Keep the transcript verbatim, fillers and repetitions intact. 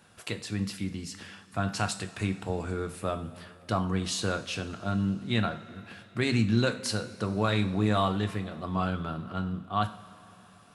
get to interview these fantastic people who have um, done research and, and, you know, really looked at the way we are living at the moment. And I